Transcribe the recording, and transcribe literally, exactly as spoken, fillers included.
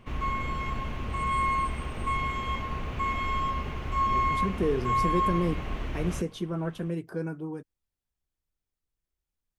Com certeza. Você vê também a iniciativa norte-americana do